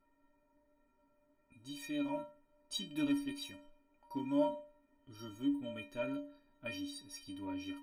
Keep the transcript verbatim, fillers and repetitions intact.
différents types de réflexion. Comment je veux que mon métal agisse? Est-ce qu'il doit agir